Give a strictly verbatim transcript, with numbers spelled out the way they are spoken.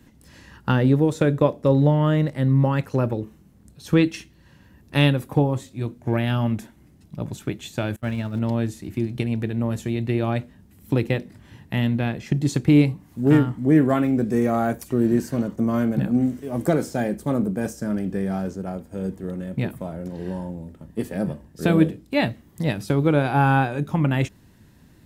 Uh, you've also got the line and mic level switch, and of course your ground level switch. So for any other noise, if you're getting a bit of noise through your D I, flick it and uh, it should disappear. We're, uh, we're running the D I through this one at the moment, yeah. and I've got to say it's one of the best sounding D Is that I've heard through an amplifier yeah. in a long, long time, if ever. Really. So we'd, yeah, yeah. So we've got a, uh, a combination.